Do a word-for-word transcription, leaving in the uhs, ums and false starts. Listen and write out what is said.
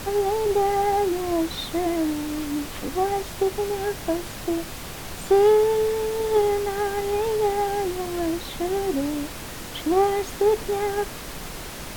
redemption was taken up for sin. Sin, I redemption was taken up.